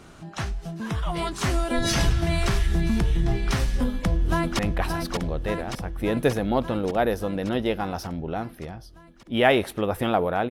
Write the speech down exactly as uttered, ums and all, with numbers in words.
En casas con goteras, accidentes de moto en lugares donde no llegan las ambulancias y hay explotación laboral.